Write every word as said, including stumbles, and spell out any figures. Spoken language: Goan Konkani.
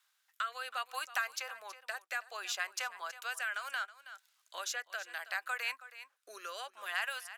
आवय बापूय तांचेर मोडटात त्या पयशांचें म्हत्व जाणवना अशा तरणाट्यां कडेन उलोवप म्हळ्यारूच